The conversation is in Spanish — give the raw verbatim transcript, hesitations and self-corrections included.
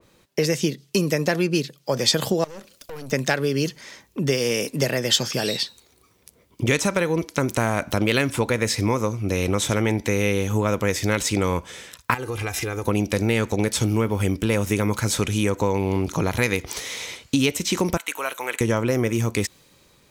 Es decir, intentar vivir o de ser jugador o intentar vivir de, de redes sociales. Yo esta pregunta también la enfoqué de ese modo, de no solamente jugador profesional, sino algo relacionado con internet o con estos nuevos empleos, digamos, que han surgido con, con las redes. Y este chico en particular con el que yo hablé me dijo que